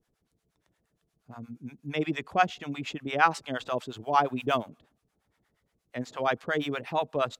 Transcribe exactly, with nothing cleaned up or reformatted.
Um, maybe the question we should be asking ourselves is why we don't. And so I pray you would help us